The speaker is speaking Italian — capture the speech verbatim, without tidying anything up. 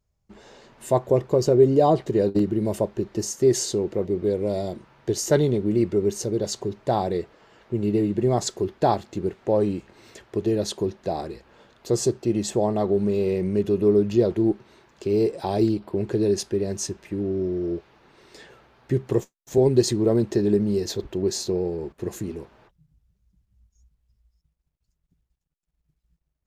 Fa qualcosa per gli altri, la devi prima fare per te stesso, proprio per, eh, per stare in equilibrio, per sapere ascoltare. Quindi devi prima ascoltarti per poi poter ascoltare. Non so se ti risuona come metodologia tu che hai comunque delle esperienze più, più profonde sicuramente delle mie sotto questo profilo.